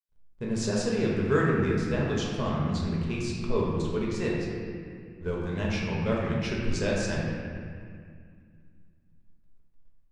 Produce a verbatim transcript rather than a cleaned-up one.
The necessity of diverting the established funds in the case posed would exist, though the national government should possess and